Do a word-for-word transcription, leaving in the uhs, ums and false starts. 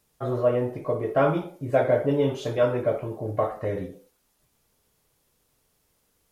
bardzo zajęty kobietami i zagadnieniem przemiany gatunków bakterii